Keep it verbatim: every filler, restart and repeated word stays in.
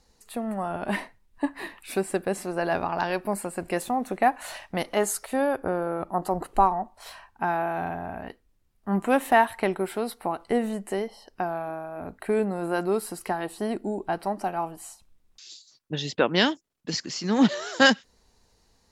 Question, euh... je ne sais pas si vous allez avoir la réponse à cette question en tout cas, mais est-ce que, euh, en tant que parent, euh, on peut faire quelque chose pour éviter euh, que nos ados se scarifient ou attentent à leur vie ? Ben, j'espère bien, parce que sinon...